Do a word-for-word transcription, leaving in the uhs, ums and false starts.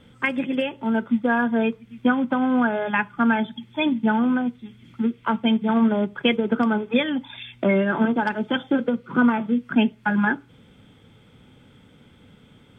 À Grillet, on a plusieurs euh, divisions, dont euh, la fromagerie Saint-Guillaume, qui est située à Saint-Guillaume, euh, près de Drummondville. Euh, on est à la recherche de fromagers principalement.